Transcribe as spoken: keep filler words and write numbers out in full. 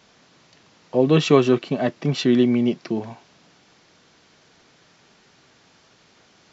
although she was joking I think she really meant it too